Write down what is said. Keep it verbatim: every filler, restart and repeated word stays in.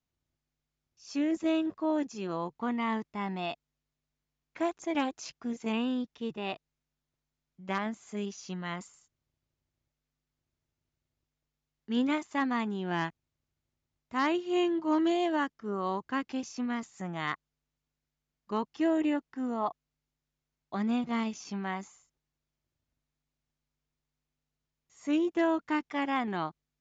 修繕工事を行うため、桂地区全域で断水します。皆様には大変ご迷惑をおかけしますが、ご協力をお願いします。水道課からの